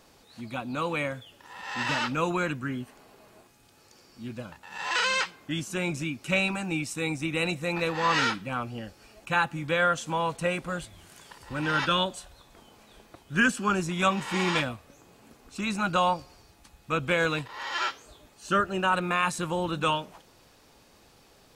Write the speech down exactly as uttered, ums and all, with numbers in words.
You've got no air. You've got nowhere to breathe. You're done. These things eat caiman. These things eat anything they want to eat down here. Capybara, small tapirs, when they're adults. This one is a young female. She's an adult, but barely. Certainly not a massive old adult.